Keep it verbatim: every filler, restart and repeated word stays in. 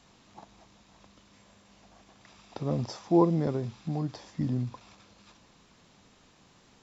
трансформеры мультфильм